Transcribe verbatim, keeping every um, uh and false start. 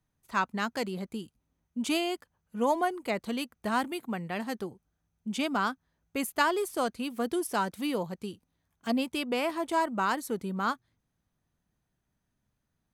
સ્થાપના કરી હતી, જે એક રોમન કેથોલિક ધાર્મિક મંડળ હતું, જેમાં પિસ્તાલીસોથી વધુ સાધ્વીઓ હતી અને તે બે હજાર બાર સુધીમાં